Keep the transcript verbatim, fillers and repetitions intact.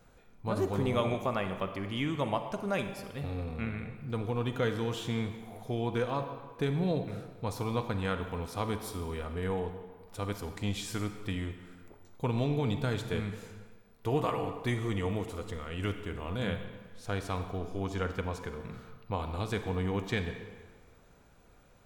なぜ国が動かないのかっていう理由が全くないんですよね、うんうん、でもこの理解増進法であっても、うんまあ、その中にあるこの差別をやめよう差別を禁止するっていうこの文言に対してどうだろうっていうふうに思う人たちがいるっていうのはね、うん、再三こう報じられてますけど、うんまあ、なぜこの幼稚園で